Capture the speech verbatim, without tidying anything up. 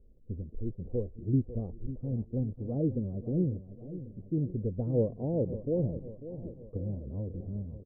His impatient horse leaped off, his hind flanks rising like wings. He seemed to devour all before him. Go on, all behind.